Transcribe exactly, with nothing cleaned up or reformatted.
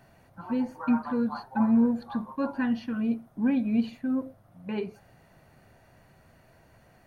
This includes a move to potentially reissue bass.